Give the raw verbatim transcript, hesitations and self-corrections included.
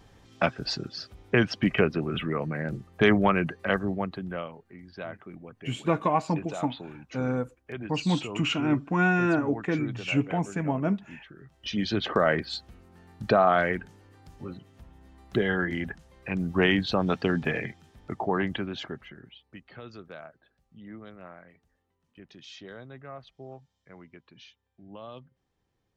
Ephesus. It's because it was real, man. They wanted everyone to know exactly what they. Je suis d'accord à cent pour cent. Euh, franchement, tu touches à un point auquel je pensais moi-même. Jesus Christ died, was buried, and raised on the third day, according to the scriptures. Because of that, you and I get to share in the gospel, and we get to sh- love